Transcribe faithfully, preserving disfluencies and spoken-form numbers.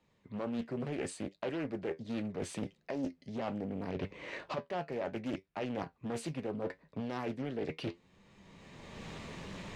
ꯃꯃꯤ ꯀꯨꯝꯍꯩ ꯑꯁꯤ ꯑꯔꯣꯏꯕꯗ ꯌꯦꯡꯕꯁꯤ ꯑꯩ ꯌꯥꯝꯅ ꯅꯨꯡꯉꯥꯏꯔꯦ ꯍꯞꯇꯥ ꯀꯌꯥꯗꯒꯤ ꯑꯩꯅ ꯃꯁꯤꯒꯤꯗꯃꯛ ꯉꯥꯏꯗꯨꯅ ꯂꯩꯔꯛꯈꯤ